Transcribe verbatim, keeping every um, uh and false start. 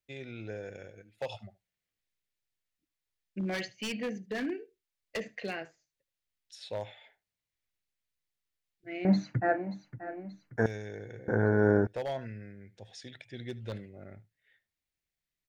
ال- الفخمة. مرسيدس بنز اس كلاس. صح. ماشي حلو حلو. آه، طبعا تفاصيل كتير جدا